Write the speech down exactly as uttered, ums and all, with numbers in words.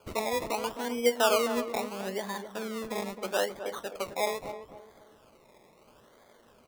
من یه کارایی میکنم و یه حرفایی میکنم و خدایی خوش بکنم